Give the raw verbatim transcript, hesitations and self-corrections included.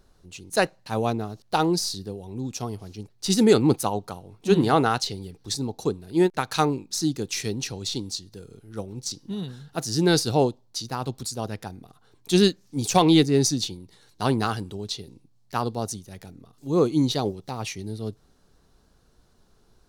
在台湾呢、啊，当时的网络创业环境其实没有那么糟糕，就是你要拿钱也不是那么困难，因为达康是一个全球性质的荣景，嗯，啊，只是那时候其实大家都不知道在干嘛，就是你创业这件事情，然后你拿很多钱，大家都不知道自己在干嘛。我有印象，我大学那时候